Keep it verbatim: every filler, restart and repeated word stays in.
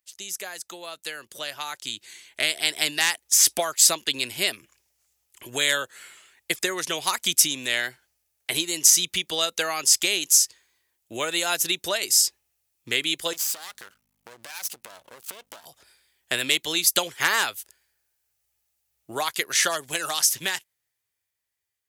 these guys go out there and play hockey, and, and, and that sparks something in him, where if there was no hockey team there, and he didn't see people out there on skates, what are the odds that he plays? Maybe he plays soccer, or basketball, or football, and the Maple Leafs don't have Rocket Richard winner Austin Matthews.